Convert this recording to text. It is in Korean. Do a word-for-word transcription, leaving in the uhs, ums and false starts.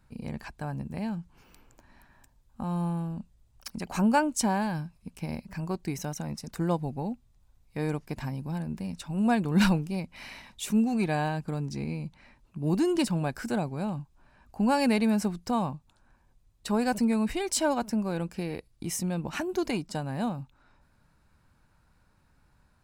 갔다 왔는데요. 어, 이제 관광차 이렇게 간 것도 있어서 이제 둘러보고 여유롭게 다니고 하는데 정말 놀라운 게 중국이라 그런지 모든 게 정말 크더라고요. 공항에 내리면서부터 저희 같은 경우는 휠체어 같은 거 이렇게 있으면 뭐 한두 대 있잖아요.